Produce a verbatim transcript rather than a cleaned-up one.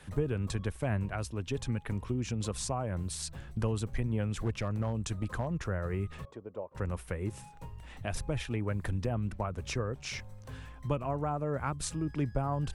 forbidden to defend as legitimate conclusions of science those opinions which are known to be contrary to the doctrine of faith, especially when condemned by the Church, but are rather absolutely bound